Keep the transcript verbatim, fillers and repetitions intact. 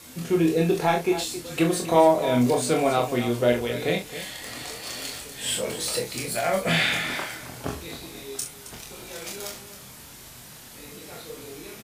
included in the package, give us a call and we'll send one out for you right away, okay? So I'll just take these out.